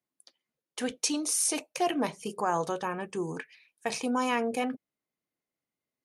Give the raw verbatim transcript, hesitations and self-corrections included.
Dwyt ti'n sicr methu gweld o dan y dŵr, felly mae angen